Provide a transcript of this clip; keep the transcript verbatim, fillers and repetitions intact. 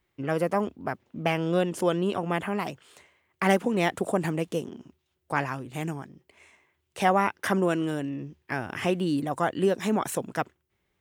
เราจะต้องแบบแบ่งเงินส่วนนี้ออกมาเท่าไหร่อะไรพวกนี้ทุกคนทำได้เก่งกว่าเราอยู่แน่นอนแค่ว่าคำนวณเงินเอ่อให้ดีแล้วก็เลือกให้เหมาะสมกับ